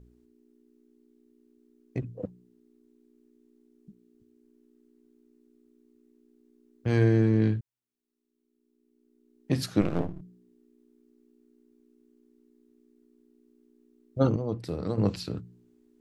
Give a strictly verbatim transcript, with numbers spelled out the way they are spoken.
へえ。いつ来るの？な何月何月？